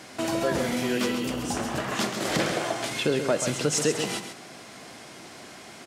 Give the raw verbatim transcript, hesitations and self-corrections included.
It's really quite simplistic.